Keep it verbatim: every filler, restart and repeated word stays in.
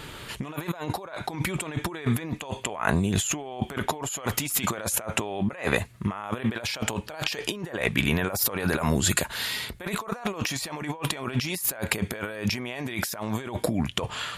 Non aveva ancora compiuto neppure ventotto anni, il suo percorso artistico era stato breve, ma avrebbe lasciato tracce indelebili nella storia della musica. Per ricordarlo ci siamo rivolti a un regista che per Jimi Hendrix ha un vero culto,